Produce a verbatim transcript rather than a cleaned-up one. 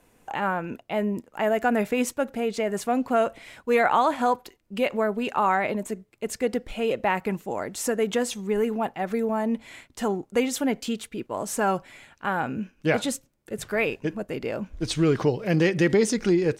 Um, and I like on their Facebook page, they have this one quote, "We are all helped get where we are, and it's a it's good to pay it back and forward." So they just really want everyone to, they just want to teach people. So um, yeah. it's just, it's great it, what they do. It's really cool. And they, they basically, it,